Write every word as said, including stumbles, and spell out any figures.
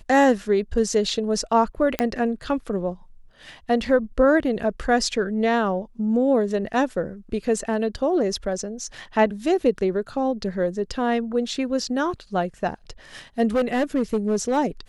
Every position was awkward and uncomfortable, and her burden oppressed her now more than ever because Anatole's presence had vividly recalled to her the time when she was not like that, and when everything was light